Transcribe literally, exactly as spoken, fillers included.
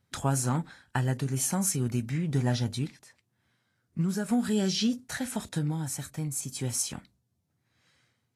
trois ans, à l'adolescence et au début de l'âge adulte, nous avons réagi très fortement à certaines situations.